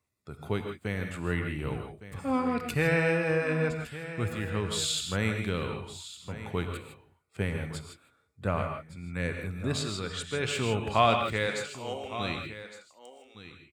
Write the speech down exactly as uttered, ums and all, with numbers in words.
the Quick Fans Radio podcast with your host Mango from quick fans dot net. And this is a special podcast only